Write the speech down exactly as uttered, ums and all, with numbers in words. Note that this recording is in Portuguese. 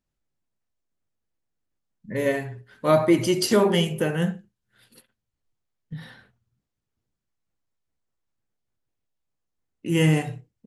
É, o apetite aumenta, né? E é.